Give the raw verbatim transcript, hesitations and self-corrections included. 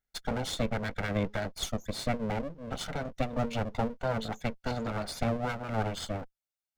Els que no siguin acreditats suficientment no seran tinguts en compte els efectes de la seua valoració.